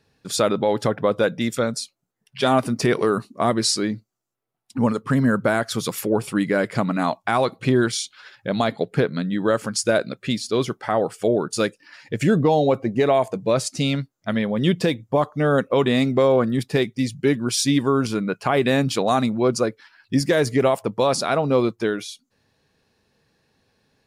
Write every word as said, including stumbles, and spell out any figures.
side of the ball. We talked about that defense. Jonathan Taylor, obviously one of the premier backs, was a four three guy coming out. Alec Pierce and Michael Pittman, you referenced that in the piece. Those are power forwards. Like, if you're going with the get off the bus team, I mean, when you take Buckner and Odiengbo and you take these big receivers and the tight end, Jelani Woods, like, these guys get off the bus. I don't know that there's